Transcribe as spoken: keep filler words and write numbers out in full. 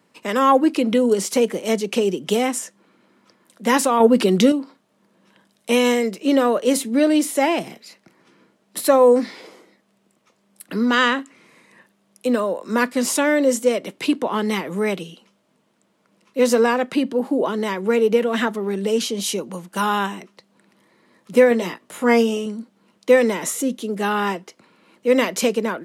And all we can do is take an educated guess. That's all we can do. And, you know, it's really sad. So my, you know, my concern is that people are not ready. There's a lot of people who are not ready. They don't have a relationship with God. They're not praying. They're not seeking God. They're not taking out